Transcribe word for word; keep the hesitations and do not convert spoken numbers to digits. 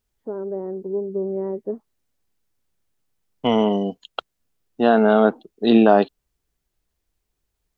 şu anda yani bulunduğum yerde. Hmm. Yani evet illa